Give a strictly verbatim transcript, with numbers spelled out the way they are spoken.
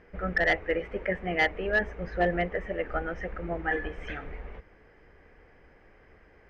con características negativas usualmente se le conoce como maldición.